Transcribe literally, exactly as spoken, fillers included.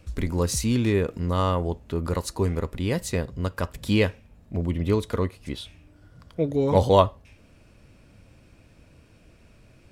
пригласили на вот городское мероприятие, на катке мы будем делать караоке-квиз. Ого. Ого.